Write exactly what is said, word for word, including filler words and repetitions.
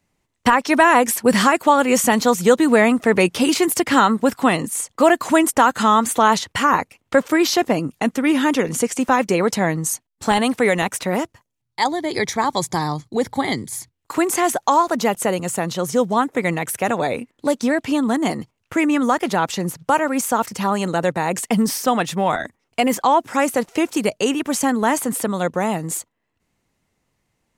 Pack your bags with high-quality essentials you'll be wearing for vacations to come with Quince. Go to quince.com slash pack for free shipping and three sixty-five day returns. Planning for your next trip? Elevate your travel style with Quince. Quince has all the jet-setting essentials you'll want for your next getaway, like European linen, premium luggage options, buttery soft Italian leather bags, and so much more. And is all priced at fifty to eighty percent less than similar brands.